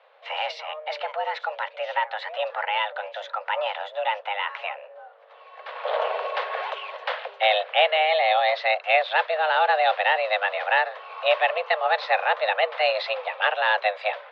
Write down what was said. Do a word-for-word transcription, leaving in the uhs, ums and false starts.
C S es que puedas compartir datos a tiempo real con tus compañeros durante la acción. El N L O S es rápido a la hora de operar y de maniobrar y permite moverse rápidamente y sin llamar la atención.